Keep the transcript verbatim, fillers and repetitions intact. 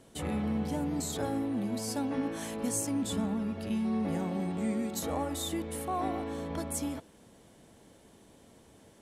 全因傷了心，一聲再見猶如在説謊，不知。